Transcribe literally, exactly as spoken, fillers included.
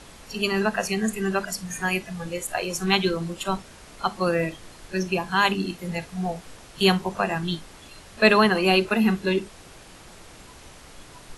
Si tienes vacaciones, tienes vacaciones, nadie te molesta, y eso me ayudó mucho a poder pues viajar y tener como tiempo para mí. Pero bueno, y ahí por ejemplo